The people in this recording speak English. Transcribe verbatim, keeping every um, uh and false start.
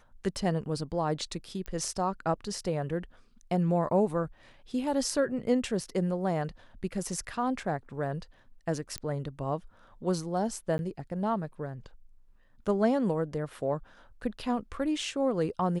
The tenant was obliged to keep his stock up to standard, and moreover, he had a certain interest in the land because his contract rent, as explained above, was less than the economic rent. The landlord, therefore, could count pretty surely on the